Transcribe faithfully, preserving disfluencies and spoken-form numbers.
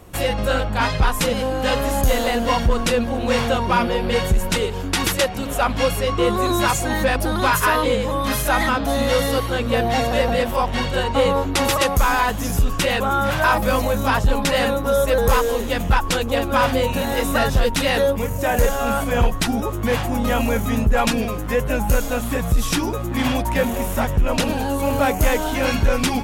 C'est un cas passé, tandis que les bon côté pour moi t'as pas même existé. C'est tout ça me posséder, dis ça pour faire pour pas aller. Tout ça m'a dit au saut en guerre, plus bébé faut qu'on t'aider. Tout c'est paradis sous thème, avec moi pas je m'aime. Tout c'est pas pour qu'elle pas en guerre, pas mériter celle je t'aime. Moi t'allais pour faire un coup, mais kounya moi vine d'amour. De temps en temps c'est petit chou, lui montre qu'elle qui sac l'amour. Son bagage qui est en nous.